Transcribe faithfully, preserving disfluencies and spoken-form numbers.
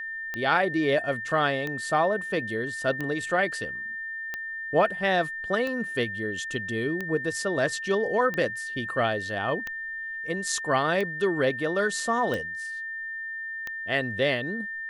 The idea of trying solid figures suddenly strikes him. "What have plane figures to do with the celestial orbits?" he cries out. "Inscribe the regular solids." And then,